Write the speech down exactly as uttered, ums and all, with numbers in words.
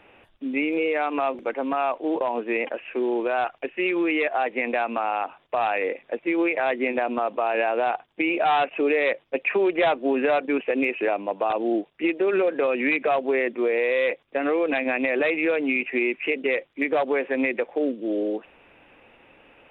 ဒီနေရာမှာပထမဦးအောင်စင်အဆိုကအစည်းအဝေးရဲ့ agenda မှာပါတယ်အစည်းအဝေး agenda မှာပါတာက ပီ အာ ဆိုတဲ့အချို့ကြကိုစားပြုစနစ်ဆိုတာမပါဘူးပြည်သူ့လွှတ်တော်ရွေးကောက်ပွဲအတွက်ကျွန်တော်တို့နိုင်ငံနဲ့လိုက်လျောညီထွေဖြစ်တဲ့ရွေးကောက်ပွဲစနစ်တစ်ခုကို